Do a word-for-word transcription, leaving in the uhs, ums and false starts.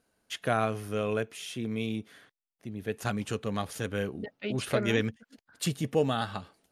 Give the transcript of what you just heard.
s lepšími tými vecami, čo to má v sebe. Už fakt neviem, či ti pomáha.